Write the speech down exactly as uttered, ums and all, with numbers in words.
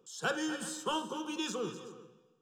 Salut sans combinaison.